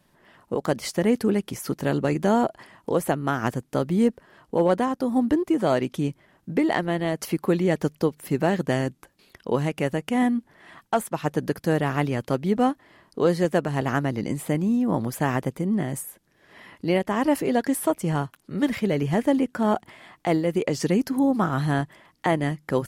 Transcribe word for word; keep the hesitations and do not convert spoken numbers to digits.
وقد اشتريت لك السترة البيضاء وسماعة الطبيب ووضعتهم بانتظارك بالأمانات في كلية الطب في بغداد. وهكذا كان. أصبحت الدكتورة عليا طبيبة وجذبها العمل الإنساني ومساعدة الناس. لنتعرف إلى قصتها من خلال هذا اللقاء الذي أجريته معها أنا كوثر